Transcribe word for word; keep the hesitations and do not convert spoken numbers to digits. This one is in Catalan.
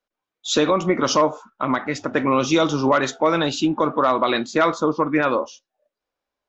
Segons Microsoft, amb aquesta tecnologia els usuaris poden així incorporar el valencià als seus ordinadors.